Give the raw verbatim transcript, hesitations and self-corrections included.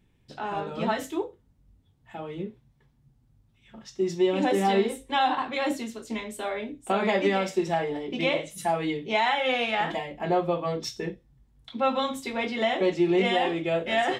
Uh, wie heißt du? How are you? Wie heißt du? Wie heißt du? No, wie heißt du is what's your name, sorry. sorry. Okay, wie heißt du is how are you? Wie geht's? How are you? Yeah, yeah, yeah. Okay, I know wo wohnst du? Wo wohnst du? Where do you live? Where do you live? Yeah. There we go. Yeah.